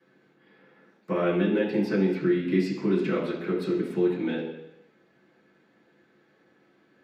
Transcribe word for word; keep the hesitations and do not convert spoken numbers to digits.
By mid nineteen seventy-three, Gacy quit his job as a cook so he could fully commit